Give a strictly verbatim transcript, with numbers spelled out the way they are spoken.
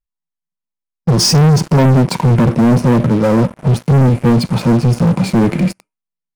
Els cinc esplèndids compartiments de la predel·la mostren diferents passatges de la passió de Crist.